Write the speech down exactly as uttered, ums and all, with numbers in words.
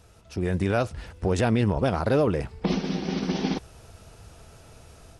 su identidad, pues ya mismo. Venga, redoble.